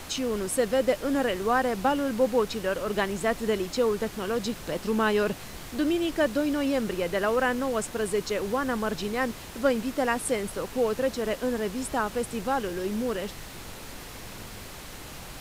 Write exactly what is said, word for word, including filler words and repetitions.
C unu se vede în reluare balul bobocilor organizat de Liceul Tehnologic Petru Maior. Duminică doi noiembrie, de la ora nouăsprezece, Oana Mărginean vă invită la Senso cu o trecere în revista a festivalului Mureș.